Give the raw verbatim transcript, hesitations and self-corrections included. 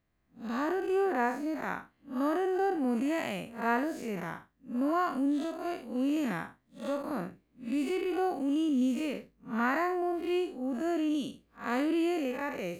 ᱢᱟᱨᱤᱭᱟ ᱮᱨᱟ ᱱᱚᱨᱮᱱᱫᱨᱚ ᱢᱳᱫᱤᱭᱟᱜ ᱮ ᱜᱟᱞᱚᱪ ᱮᱫᱟ ᱱᱚᱣᱟ ᱩᱱ ᱡᱚᱠᱷᱚᱡ ᱦᱩᱭᱮᱱᱟ ᱡᱚᱠᱷᱚᱱ ᱵᱤᱡᱮᱯᱤ ᱫᱚ ᱩᱱᱤ ᱱᱤᱡᱮ ᱢᱟᱨᱟᱝ ᱢᱚᱱᱛᱨᱤ ᱦᱩᱫᱟᱹ ᱨᱤᱱᱤᱡ ᱟᱹᱭᱩᱨᱤᱭᱟᱹ ᱞᱮᱠᱟᱛᱮ